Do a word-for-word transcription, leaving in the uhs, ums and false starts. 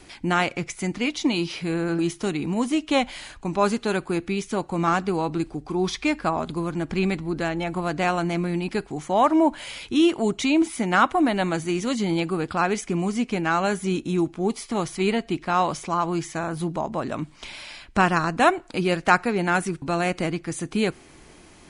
najekscentričnijih u istoriji muzike, kompozitora koji je pisao komade u obliku kruške kao odgovor na primedbu da njegova dela nemaju nikakvu formu i u čijim se napomenama za izvođenje njegove klavirske muzike nalazi i uputstvo svirati kao Slavuj sa zuboboljom. Parada, jer takav je naziv baleta Erika Satija,